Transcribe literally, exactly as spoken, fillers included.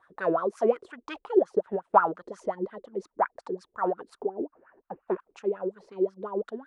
Oh, well, so it's ridiculous of your father to send her to Miss Braxton's private school. A factory overseer's daughter.